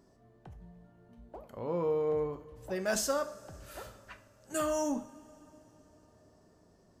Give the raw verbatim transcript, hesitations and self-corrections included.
Oh, if they mess up, no!